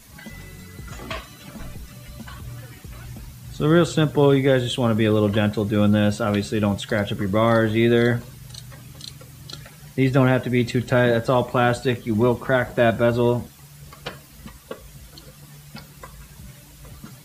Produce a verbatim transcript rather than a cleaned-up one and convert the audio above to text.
So real simple, you guys just want to be a little gentle doing this. Obviously don't scratch up your bars either. These don't have to be too tight, that's all plastic. You will crack that bezel.